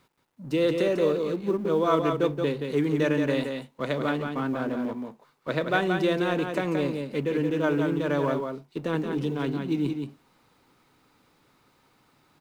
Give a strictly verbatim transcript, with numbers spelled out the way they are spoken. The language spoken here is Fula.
jeeteɗo e ɓurɓe wawde dogde e windere nde o heɓani pandale makko o heɓani jeenaari kange e deɗodiral winderewal hitande ujunaji ɗiɗi